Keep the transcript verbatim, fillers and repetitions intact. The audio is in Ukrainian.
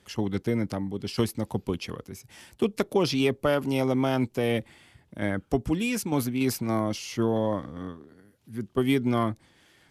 якщо у дитини там буде щось накопичуватися. Тут також є певні елементи популізму, звісно, що, відповідно,